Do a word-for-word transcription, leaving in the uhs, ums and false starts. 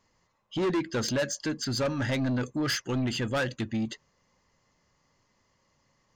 Hier liegt das letzte zusammenhängende ursprüngliche Waldgebiet.